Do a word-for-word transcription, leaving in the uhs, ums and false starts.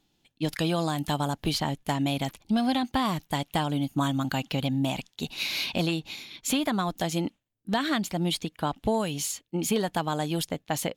jotka jollain tavalla pysäyttää meidät, niin me voidaan päättää, että tämä oli nyt maailmankaikkeuden merkki. Eli siitä mä ottaisin vähän sitä mystiikkaa pois niin sillä tavalla just, että se